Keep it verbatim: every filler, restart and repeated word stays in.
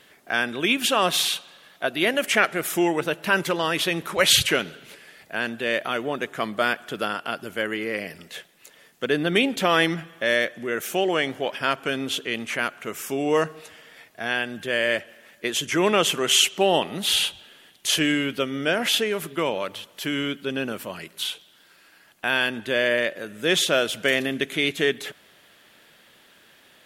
and leaves us at the end of chapter four with a tantalizing question. And uh, I want to come back to that at the very end. But in the meantime, uh, we're following what happens in chapter four, and uh, it's Jonah's response to the mercy of God to the Ninevites. And uh, this, as Ben indicated,